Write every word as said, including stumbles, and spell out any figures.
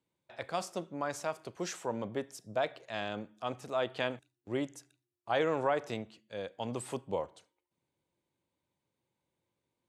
I accustomed myself to push from a bit back um, until I can read iron writing uh, on the footboard.